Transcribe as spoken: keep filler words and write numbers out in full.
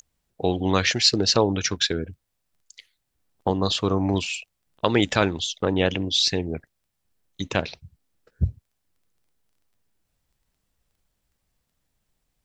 Olgunlaşmışsa mesela onu da çok severim. Ondan sonra muz. Ama ithal muz. Ben yerli muzu sevmiyorum. İthal.